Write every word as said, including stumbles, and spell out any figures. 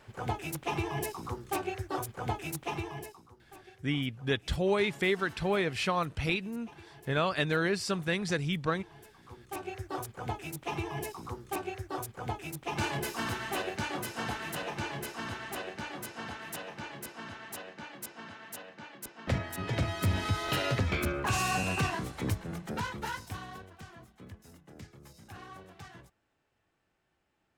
The the toy, favorite toy of Sean Payton, you know, and there is some things that he brings.